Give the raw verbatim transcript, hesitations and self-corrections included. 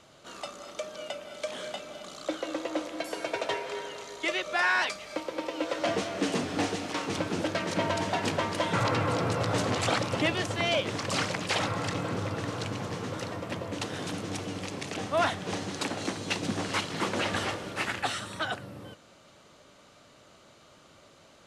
Give it back! Give us it! Oh.